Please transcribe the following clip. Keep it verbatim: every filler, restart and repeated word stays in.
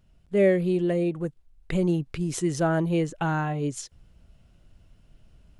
There he laid with penny pieces on his eyes.